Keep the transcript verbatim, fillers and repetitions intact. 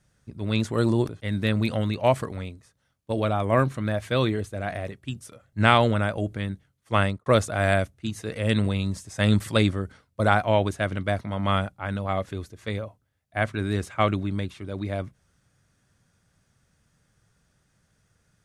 The wings were a little, and then we only offered wings. But what I learned from that failure is that I added pizza. Now when I open Flying Crust, I have pizza and wings, the same flavor, but I always have in the back of my mind, I know how it feels to fail. After this, how do we make sure that we have